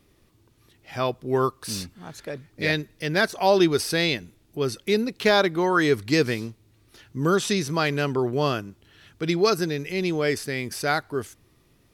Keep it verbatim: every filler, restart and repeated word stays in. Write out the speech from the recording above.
help works. Mm. That's good. And yeah. and that's all he was saying, was in the category of giving, mercy's my number one. But he wasn't in any way saying sacrifice